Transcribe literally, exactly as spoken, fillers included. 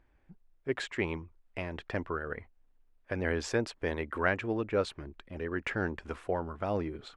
extreme, and temporary, and there has since been a gradual adjustment and a return to the former values.